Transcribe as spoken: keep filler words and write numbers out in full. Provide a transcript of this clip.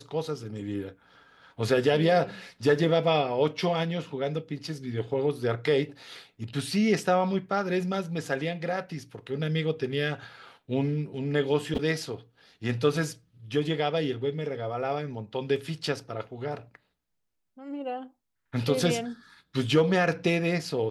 cosas de mi vida. O sea, ya había, Sí. ya llevaba ocho años jugando pinches videojuegos de arcade y pues sí, estaba muy padre. Es más, me salían gratis porque un amigo tenía un, un negocio de eso. Y entonces yo llegaba y el güey me regalaba un montón de fichas para jugar. Ah, mira, qué Entonces, bien. pues yo me harté de eso.